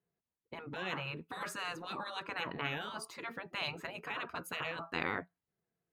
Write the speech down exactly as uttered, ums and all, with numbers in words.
embodied versus what we're looking at now is two different things. And he kind of puts that out there.